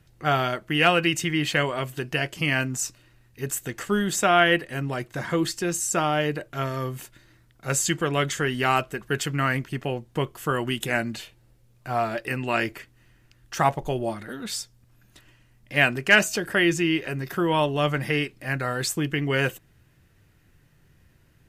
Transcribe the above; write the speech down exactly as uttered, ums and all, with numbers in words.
uh, reality T V show of the deckhands. It's the crew side and like the hostess side of a super luxury yacht that rich annoying people book for a weekend uh, in like tropical waters. And the guests are crazy and the crew all love and hate and are sleeping with